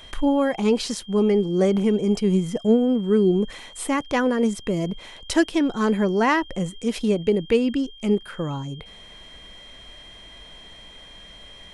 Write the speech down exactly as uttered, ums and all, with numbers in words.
Poor, anxious woman led him into his own room, sat down on his bed, took him on her lap as if he had been a baby, and cried.